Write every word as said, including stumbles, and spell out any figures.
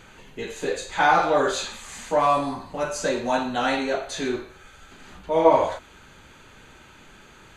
It fits paddlers from, let's say, one ninety up to, oh,